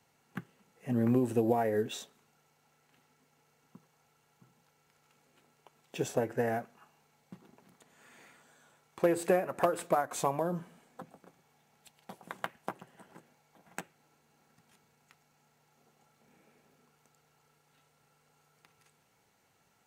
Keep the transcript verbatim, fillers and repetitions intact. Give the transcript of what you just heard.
and remove the wires. Just like that. Place that in a parts box somewhere.